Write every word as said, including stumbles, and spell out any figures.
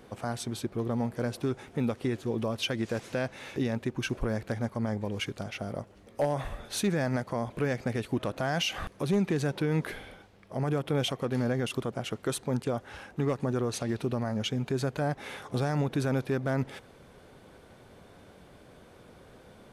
A Fársziviszi programon keresztül mind a két oldalt segítette ilyen típusú projekteknek a megvalósítására. A szíve ennek a projektnek egy kutatás. Az intézetünk a Magyar Tudományos Akadémia Regionális Kutatások Központja, Nyugat-Magyarországi Tudományos Intézete az elmúlt tizenöt évben